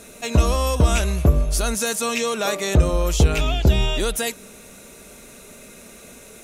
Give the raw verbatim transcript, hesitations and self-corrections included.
Like no one, sunsets on you like an ocean. You take